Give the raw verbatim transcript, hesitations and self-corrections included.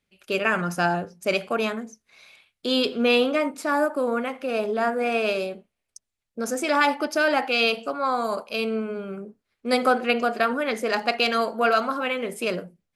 K-drama, o sea, series coreanas. Y me he enganchado con una que es la de, no sé si las has escuchado, la que es como en, nos encon- reencontramos en el cielo, hasta que nos volvamos a ver en el cielo.